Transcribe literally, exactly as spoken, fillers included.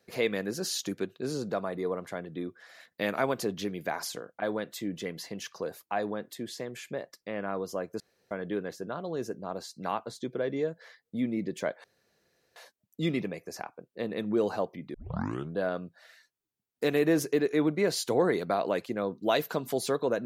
hey man, this is stupid. This is a dumb idea what I'm trying to do. And I went to Jimmy Vassar. I went to James Hinchcliffe. I went to Sam Schmidt. And I was like, this is what I'm trying to do. And they said, not only is it not a, not a stupid idea, you need to try, you need to make this happen and, and we'll help you do it. And, um, and it is, it, it would be a story about like, you know, life come full circle that